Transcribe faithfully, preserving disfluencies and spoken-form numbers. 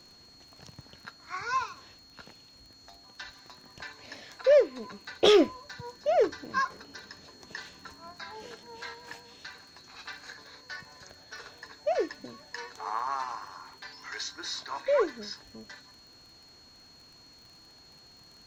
Ah, Christmas stockings.